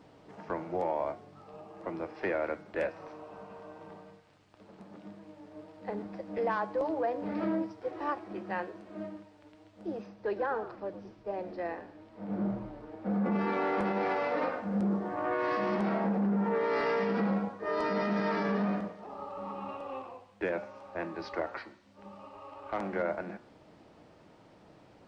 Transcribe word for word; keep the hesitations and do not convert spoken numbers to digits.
from war, from the fear of death. And Lado went to meet the partisans. He's too young for this danger. Death and destruction, hunger and